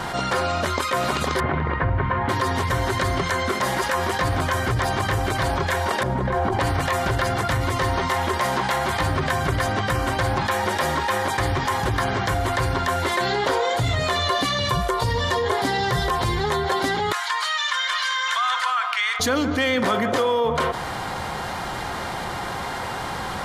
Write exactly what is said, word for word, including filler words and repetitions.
चलते भक्तों